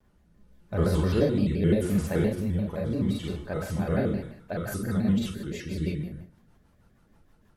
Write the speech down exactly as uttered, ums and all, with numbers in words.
Разоружение является настоятельной необходимостью как с моральной, так и с экономической точки зрения.